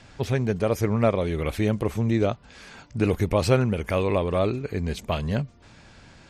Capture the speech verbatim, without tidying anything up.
Vamos a intentar hacer una radiografía en profundidad de lo que pasa en el mercado laboral en España.